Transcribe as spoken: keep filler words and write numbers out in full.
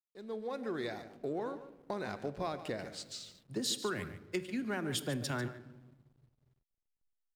in the Wondery app or on Apple Podcasts. This spring, if you'd rather spend time